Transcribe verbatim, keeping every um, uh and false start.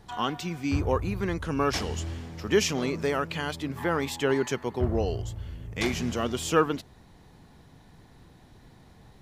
On T V or even in commercials, traditionally they are cast in very stereotypical roles. Asians are the servants